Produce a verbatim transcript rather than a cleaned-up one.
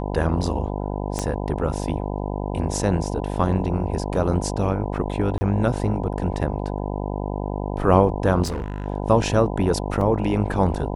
"Damsel," said De Bracy, incensed at finding his gallant style procured him nothing but contempt, "proud damsel, thou shalt be as proudly encountered